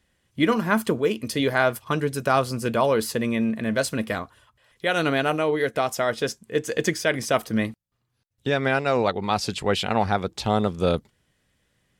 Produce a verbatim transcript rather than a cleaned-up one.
You don't have to wait until you have hundreds of thousands of dollars sitting in an investment account. Yeah, I don't know, man. I don't know what your thoughts are. It's just, it's it's exciting stuff to me. Yeah, I mean, I know like with my situation, I don't have a ton of the